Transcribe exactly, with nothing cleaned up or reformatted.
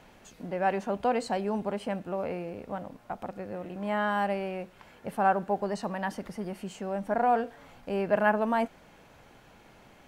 de varios autores. Hai un, por exemplo, eh, bueno, aparte de o limiar e, e falar un pouco desa homenaxe que se lle fixo en Ferrol, eh, Bernardo Máiz